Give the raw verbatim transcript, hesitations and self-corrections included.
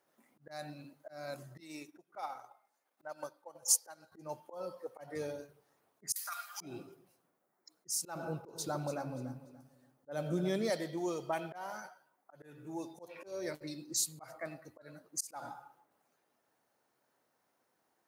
dan uh, ditukar nama Konstantinopel kepada Istanbul, Islam untuk selama-lamanya. Dalam dunia ni ada dua bandar, ada dua kota yang diisbahkan kepada Islam.